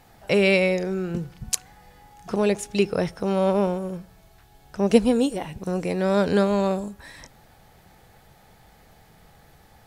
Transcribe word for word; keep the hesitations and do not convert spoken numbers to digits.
Eh, ¿Cómo lo explico? Es como, como que es mi amiga, como que no... no